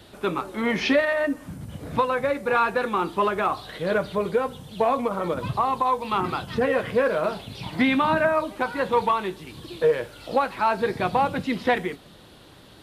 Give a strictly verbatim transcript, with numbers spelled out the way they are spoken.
تما وشين فلقاي برادر من فلقا خير فلقا باوق محمد اه باوق محمد شيء خيره بيماره وكفتي صوبانجي ايه خود حاضر كباب بچيم سربيم